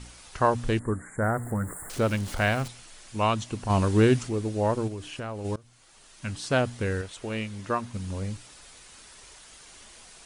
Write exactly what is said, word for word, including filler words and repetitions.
tar-papered shack went scudding past, lodged upon a ridge where the water was shallower, and sat there swaying drunkenly.